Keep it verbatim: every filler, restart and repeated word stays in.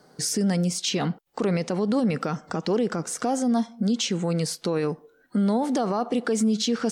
сына ни с чем, кроме того домика, который, как сказано, ничего не стоил. Но вдова приказничиха